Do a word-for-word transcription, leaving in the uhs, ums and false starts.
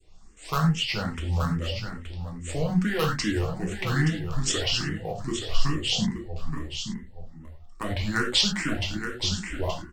French gentleman then formed the idea of gaining possession of the person, and he executed his plan.